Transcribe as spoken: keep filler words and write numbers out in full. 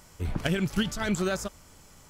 I hit him three times with that.